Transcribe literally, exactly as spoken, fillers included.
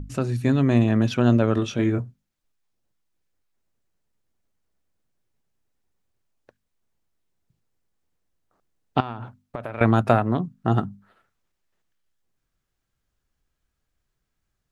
estás diciendo me, me suenan de haberlos oído. Ah, para rematar, ¿no? Ajá.